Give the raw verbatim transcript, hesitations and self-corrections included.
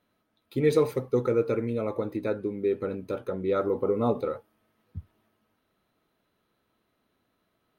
Quin és el factor que determina la quantitat d'un bé per intercanviar-lo per un altre?